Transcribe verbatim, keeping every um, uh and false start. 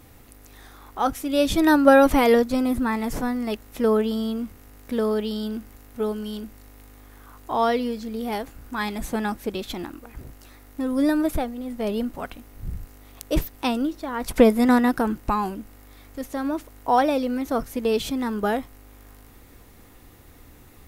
Oxidation number of halogen is minus one, like fluorine, chlorine, bromine, all usually have minus one oxidation number. Now rule number seven is very important. If any charge present on a compound, so sum of all elements oxidation number